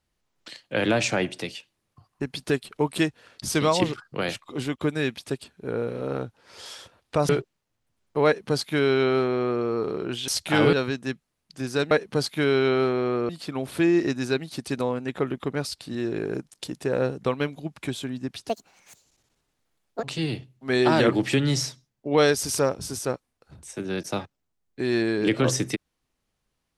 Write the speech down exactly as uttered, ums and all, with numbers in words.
Euh, là, je suis à Epitech. Epitech, ok. C'est Et marrant, je, tu- je, Ouais. je connais Epitech. Euh, parce, ouais, parce que j'ai parce Ah que ouais? j'avais des, des amis, ouais, parce que amis qui l'ont fait et des amis qui étaient dans une école de commerce qui, est, qui était euh, dans le même groupe que celui d'Epitech. Ok. Mais il Ah, y le a, groupe Ionis. ouais, c'est ça, c'est ça. Ça doit être ça. Et L'école, oh, c'était